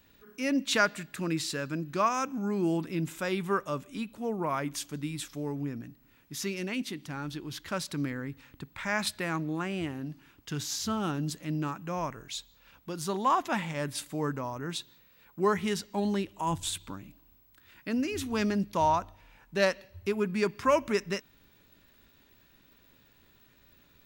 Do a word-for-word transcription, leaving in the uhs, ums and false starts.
In chapter twenty-seven, God ruled in favor of equal rights for these four women. You see, in ancient times, it was customary to pass down land to sons and not daughters. But Zelophehad's four daughters were his only offspring. And these women thought that it would be appropriate that